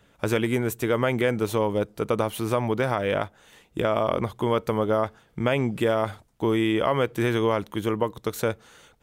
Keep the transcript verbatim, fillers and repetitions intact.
aga see oli kindlasti ka mängija enda soov, et ta tahab seda sammu teha ja, ja noh, kui võtame ka mängija kui ameti seisukohalt, kui sul pakutakse